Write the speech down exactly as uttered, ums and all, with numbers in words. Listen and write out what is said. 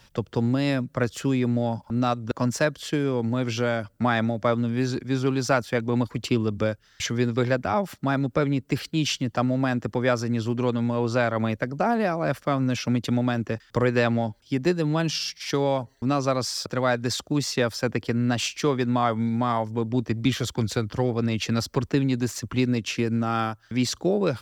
Тобто ми працюємо над концепцією, ми вже маємо певну візуалізацію, як би ми хотіли би, щоб він виглядав. Маємо певні технічні там моменти, пов'язані з удронними озерами і так далі, але я впевнений, що ми ті моменти пройдемо. Єдиний момент, що в нас зараз триває дискусія все-таки, на що він мав, мав би бути більше сконцентрований, чи на спортивні дисципліни, чи на військових.